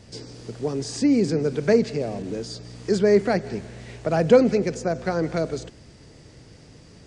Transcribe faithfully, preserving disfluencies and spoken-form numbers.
that one sees in the debate here on this is very frightening. But I don't think it's their prime purpose to